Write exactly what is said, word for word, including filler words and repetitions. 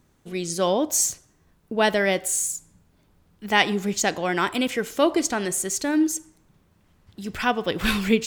results, whether it's that you've reached that goal or not. And if you're focused on the systems, you probably will reach